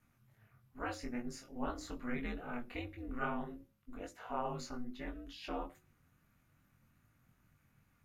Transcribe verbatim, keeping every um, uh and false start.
Residents once operated a camping ground, guest house and gem shop.